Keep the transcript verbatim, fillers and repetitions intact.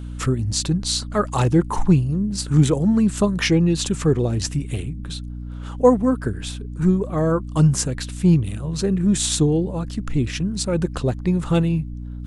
for instance, are either queens, whose only function is to fertilize the eggs, or workers, who are unsexed females and whose sole occupations are the collecting of honey,